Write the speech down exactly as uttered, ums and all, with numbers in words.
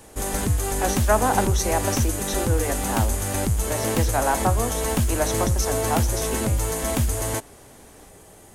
Es troba a l'Oceà Pacífic sud-oriental, les Illes Galápagos i les costes centrals de Xile.